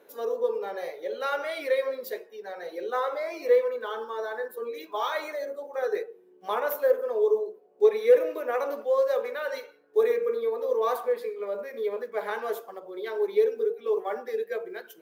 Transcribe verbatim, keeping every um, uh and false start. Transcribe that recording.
ஸ்வரூபம் தானே, எல்லாமே இறைவனின் சக்தி தானே, எல்லாமே இறைவனின் ஆன்மா தானேன்னு சொல்லி வாயில இருக்கக்கூடாது, மனசுல இருக்கணும். ஒரு ஒரு எறும்பு நடந்து போகுது அப்படின்னா அது ஒரு இப்ப நீங்க வந்து ஒரு வாஷ் பேசின்ல வந்து நீங்க வந்து இப்ப ஹேண்ட் வாஷ் பண்ண போறீங்க, அங்க ஒரு எறும்பு இருக்குல்ல, ஒரு வண்டு இருக்கு அப்படின்னா